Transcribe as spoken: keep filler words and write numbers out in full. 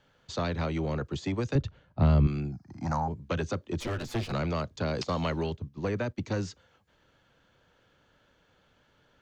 decide how you want to proceed with it. Um, you know, but it's up. It's your decision. I'm not. Uh, it's not my role to delay that because